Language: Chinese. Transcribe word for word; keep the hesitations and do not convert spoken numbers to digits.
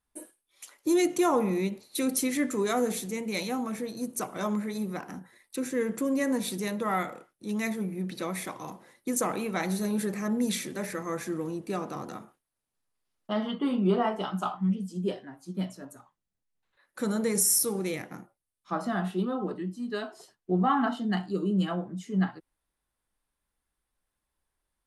因为钓鱼就其实主要的时间点，要么是一早，要么是一晚，就是中间的时间段儿应该是鱼比较少，一早一晚就相当于是它觅食的时候是容易钓到的，但是对鱼来讲，早上是几点呢？几点算早？可能得四五点啊。好像是，因为我就记得我忘了是哪有一年我们去哪个